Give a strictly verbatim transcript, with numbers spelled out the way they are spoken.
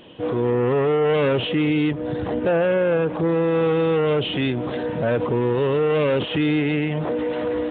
অসীম এক অসীম এক অসীম